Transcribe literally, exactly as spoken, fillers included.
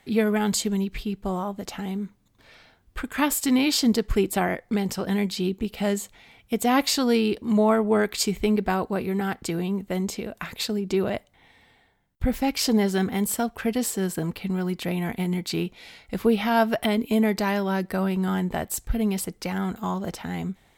you're around too many people all the time. Procrastination depletes our mental energy because it's actually more work to think about what you're not doing than to actually do it. Perfectionism and self-criticism can really drain our energy if we have an inner dialogue going on that's putting us down all the time.